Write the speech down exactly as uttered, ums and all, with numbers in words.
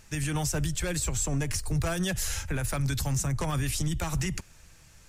Des violences habituelles sur son ex-compagne. La femme de trente-cinq ans avait fini par déposer